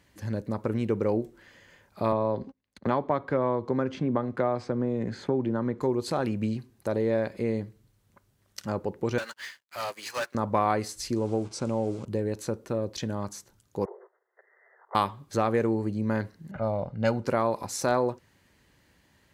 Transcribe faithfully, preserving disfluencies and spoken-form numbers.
hned na první dobrou. Naopak Komerční banka se mi svou dynamikou docela líbí. Tady je i podpořen výhled na buy s cílovou cenou devět set třináct korun. A v závěru vidíme neutral a sell.